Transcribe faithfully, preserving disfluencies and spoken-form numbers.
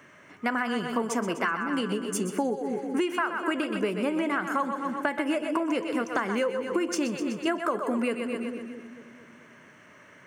Năm hai nghìn không trăm mười tám, Nghị định Chính phủ vi phạm quy định về nhân viên hàng không và thực hiện công việc theo tài liệu, quy trình, yêu cầu công việc.